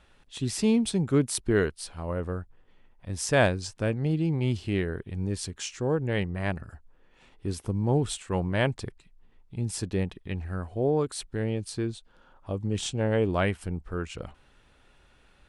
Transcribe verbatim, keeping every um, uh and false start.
She seems in good spirits, however, and says that meeting me here in this extraordinary manner is the most romantic incident in her whole experiences of missionary life in Persia.